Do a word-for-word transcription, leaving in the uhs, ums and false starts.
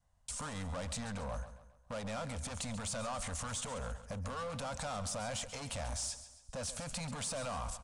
Free right to your door. Right now, get fifteen percent off your first order at burrow dot com slash A C A S T. That's fifteen percent off